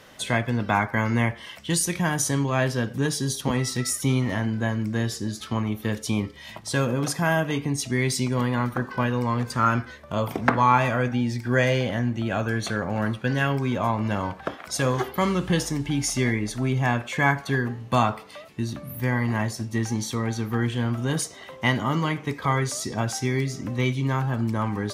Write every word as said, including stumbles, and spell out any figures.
stripe in the background there, just to kind of symbolize that this is twenty sixteen and then this is twenty fifteen. So it was kind of a conspiracy going on for quite a long time of why are these gray and the others are orange, but now we all know. So from the Piston Peak series, we have Tractor Buck, who's very nice. The Disney Store is a version of this, and unlike the Cars uh, series, they do not have numbers.